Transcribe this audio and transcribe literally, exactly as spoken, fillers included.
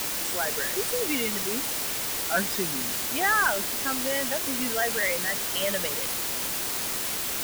library. We see Beauty and the Beast. I've seen it. Yeah, she comes in. That's Beauty's library, and that's animated.